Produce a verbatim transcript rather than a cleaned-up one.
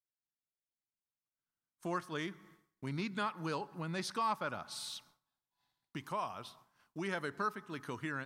Fourthly, we need not wilt when they scoff at us, because we have a perfectly coherent